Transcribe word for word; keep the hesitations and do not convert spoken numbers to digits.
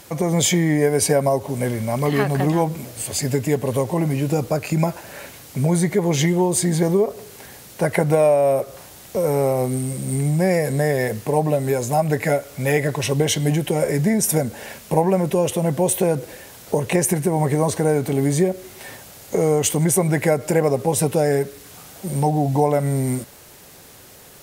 Тоа значи еве сега малку нели намали едно друго со сите тие протоколи, меѓутоа пак има музика во живо се изведува, така да не не е проблем. Ја знам дека не е како што беше, меѓутоа единствен проблем е тоа што не постојат оркестрите во Македонска радио телевизија, што мислам дека треба да постои. Тоа е многу голем